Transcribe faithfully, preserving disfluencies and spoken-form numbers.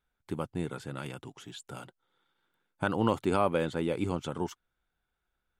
ottivat Niirasen ajatuksistaan. Hän unohti haaveensa ja ihonsa rus...